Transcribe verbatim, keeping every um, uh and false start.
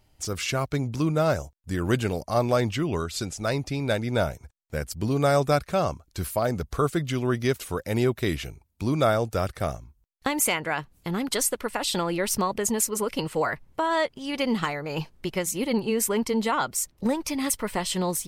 of shopping Blue Nile, the original online jeweler since nineteen ninety-nine. That's Blue Nile dot com to find the perfect jewelry gift for any occasion. Blue Nile dot com. I'm Sandra, and I'm just the professional your small business was looking for. But you didn't hire me because you didn't use LinkedIn Jobs. LinkedIn has professionals